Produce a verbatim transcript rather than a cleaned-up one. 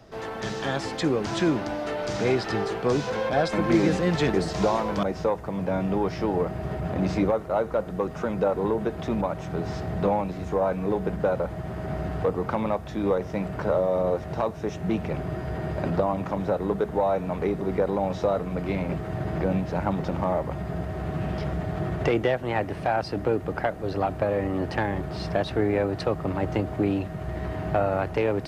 And S two oh two, Basting's boat has the biggest engines. It's Don and myself coming down North Shore. And you see, I've, I've got the boat trimmed out a little bit too much because Dawn, he's riding a little bit better. But we're coming up to, I think, uh, Tugfish Beacon. And Don comes out a little bit wide, and I'm able to get alongside of him again, going into Hamilton Harbor. They definitely had the faster boat, but Kurt was a lot better in the turns. That's where we overtook them. I think we, uh, they overtook